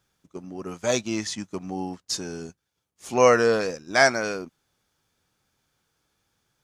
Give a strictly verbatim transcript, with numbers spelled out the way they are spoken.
You could move to Vegas. You could move to Florida, Atlanta,